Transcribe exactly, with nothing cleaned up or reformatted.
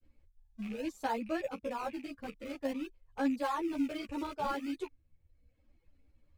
में साइबर अपराध दे खतरे करी अनजान नंबरें थमां काल नेईं चुक्कनी।